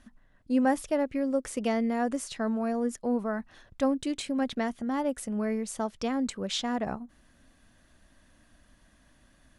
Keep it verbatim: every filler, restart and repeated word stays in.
You must get up your looks again now this turmoil is over. Don't do too much mathematics and wear yourself down to a shadow.